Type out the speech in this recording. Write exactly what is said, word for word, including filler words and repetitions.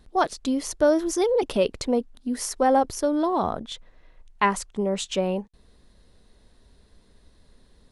"What do you suppose was in the cake to make you swell up so large?" asked Nurse Jane.